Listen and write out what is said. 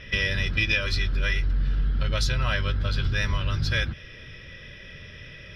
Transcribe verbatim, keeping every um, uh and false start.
neid videosid või väga sõna ei võta sel teemal, on see, et